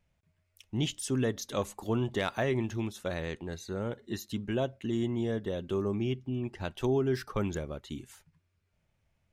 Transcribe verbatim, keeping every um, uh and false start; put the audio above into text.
Nicht zuletzt aufgrund der Eigentumsverhältnisse ist die Blattlinie der Dolomiten katholisch-konservativ.